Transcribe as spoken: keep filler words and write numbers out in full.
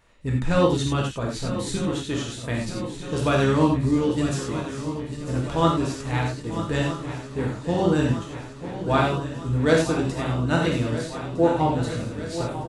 impelled as much by some superstitious fancy as by their own brutal instincts, and upon this task they bent their whole energy, while in the rest of the town nothing else, or almost nothing, suffered.